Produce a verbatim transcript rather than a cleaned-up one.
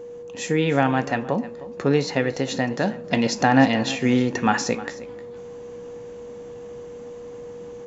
Sree Ramar Temple, Police Heritage Centre, and Istana and Sri Temasek.